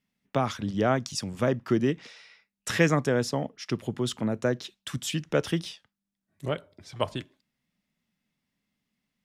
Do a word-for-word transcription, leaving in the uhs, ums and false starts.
par l'I A, qui sont vibe codés. Très intéressant. Je te propose qu'on attaque tout de suite, Patrick. Ouais, c'est parti.